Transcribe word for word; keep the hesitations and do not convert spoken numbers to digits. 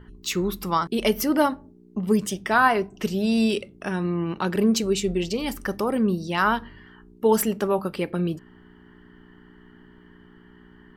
чувства. И отсюда вытекают три эм, ограничивающие убеждения, с которыми я после того, как я помедитировала,